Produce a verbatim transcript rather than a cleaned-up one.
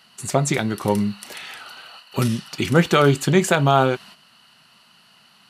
zwanzig angekommen. Und ich möchte euch zunächst einmal